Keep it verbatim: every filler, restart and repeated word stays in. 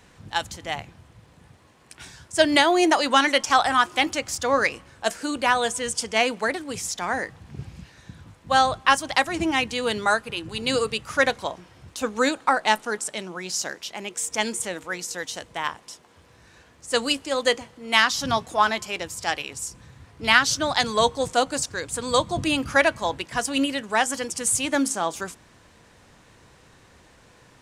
of today. So knowing that we wanted to tell an authentic story of who Dallas is today, where did we start? Well, as with everything I do in marketing, we knew it would be critical to root our efforts in research, and extensive research at that. So we fielded national quantitative studies, national and local focus groups, and local being critical because we needed residents to see themselves